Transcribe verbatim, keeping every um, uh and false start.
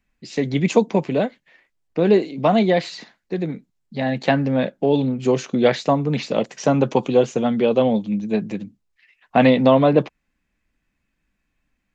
İşte gibi çok popüler. Böyle bana yaş dedim yani kendime, oğlum Coşku yaşlandın işte, artık sen de popüler seven bir adam oldun de- dedim. Hani normalde